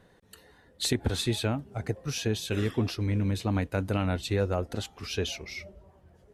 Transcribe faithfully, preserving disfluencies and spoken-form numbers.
Si precisa, aquest procés seria consumir només la meitat de l'energia d'altres processos.